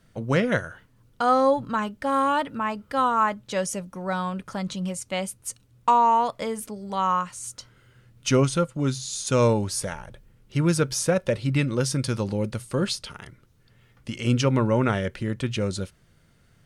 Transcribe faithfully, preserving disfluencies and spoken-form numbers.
Where? Oh, my God, my God, Joseph groaned, clenching his fists. All is lost. Joseph was so sad. He was upset that he didn't listen to the Lord the first time. The angel Moroni appeared to Joseph.